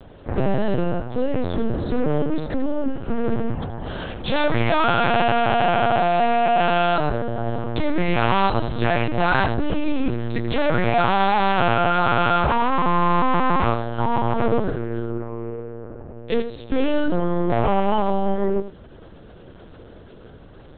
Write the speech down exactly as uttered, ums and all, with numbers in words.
Better place with the sun's coming through. Carry on. Give me all the strength I need to carry on. It's been a long